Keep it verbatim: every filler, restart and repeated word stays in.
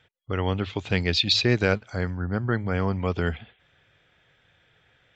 What a wonderful thing. As you say that, I'm remembering my own mother.